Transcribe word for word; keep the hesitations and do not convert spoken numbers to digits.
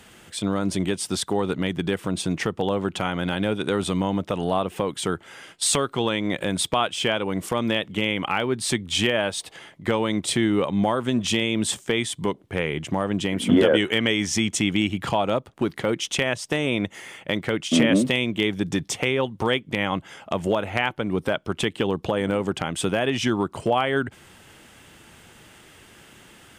and runs and gets the score that made the difference in triple overtime. And I know that there was a moment that a lot of folks are circling and spot shadowing from that game. I would suggest going to Marvin James' Facebook page. Marvin James from yes. W M A Z T V. He caught up with Coach Chastain, and Coach mm-hmm. Chastain gave the detailed breakdown of what happened with that particular play in overtime. So that is your required